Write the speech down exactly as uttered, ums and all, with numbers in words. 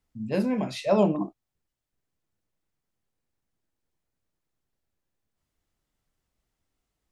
Ya es demasiado, ¿no?